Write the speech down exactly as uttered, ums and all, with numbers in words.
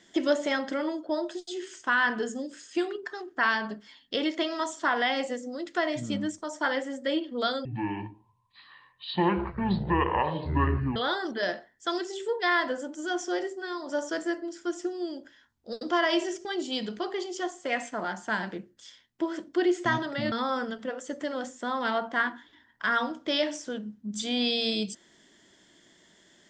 que você entrou num conto de fadas, num filme encantado. Ele tem umas falésias muito parecidas Hum. com as falésias da Irlanda. Só que os da, as da Rio. Irlanda são muito divulgadas, as dos Açores não. Os Açores é como se fosse um, um paraíso escondido. Pouca gente acessa lá, sabe? Por, por estar no meio do ano, para você ter noção, ela tá a um terço de